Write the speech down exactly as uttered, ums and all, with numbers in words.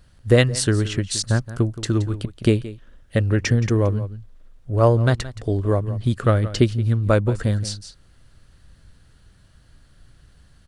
Then Sir Richard snapped to the wicket gate and returned to Robin. "Well met, bold Robin," he cried, taking him by both hands.